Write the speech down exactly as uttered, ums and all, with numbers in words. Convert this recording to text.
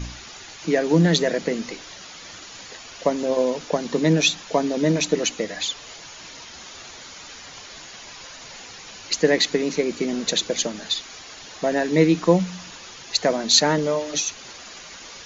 y algunas de repente, cuando, cuanto menos, cuando menos te lo esperas. Esta es la experiencia que tienen muchas personas. Van al médico, estaban sanos,